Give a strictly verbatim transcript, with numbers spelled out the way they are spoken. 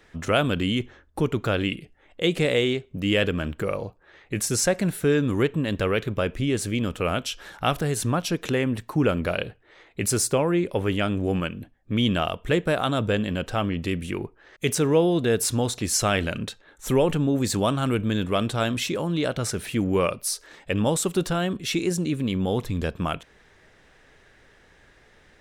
dramedy Kotokali, aka The Adamant Girl. It's the second film written and directed by P S Vinograj after his much-acclaimed Kulangal. It's a story of a young woman, Meena, played by Anna Ben in her Tamil debut. It's a role that's mostly silent. Throughout the movie's one hundred minute runtime, she only utters a few words, and most of the time she isn't even emoting that much.